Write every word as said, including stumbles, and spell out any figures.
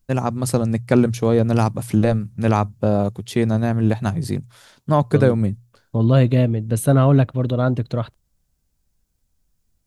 نلعب مثلا، نتكلم شوية، نلعب أفلام، نلعب آه، كوتشينة، نعمل اللي احنا عايزينه، نقعد كده وال- يومين. والله جامد، بس انا هقول لك برضو انا عندي اقتراح